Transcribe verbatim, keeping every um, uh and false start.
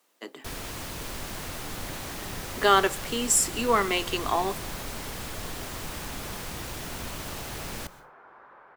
God of peace, you are making all